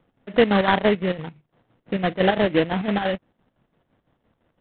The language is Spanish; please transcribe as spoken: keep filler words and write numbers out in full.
Este no va rellena, sino que la rellenas una vez.